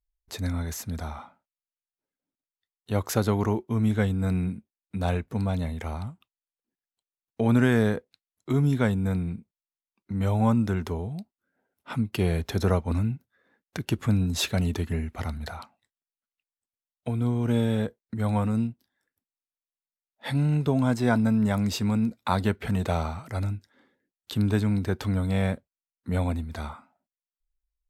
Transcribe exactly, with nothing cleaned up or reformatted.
진행하겠습니다. 역사적으로 의미가 있는 날뿐만이 아니라 오늘의 의미가 있는 명언들도 함께 되돌아보는 뜻깊은 시간이 되길 바랍니다. 오늘의 명언은 행동하지 않는 양심은 악의 편이다 라는 김대중 대통령의 명언입니다.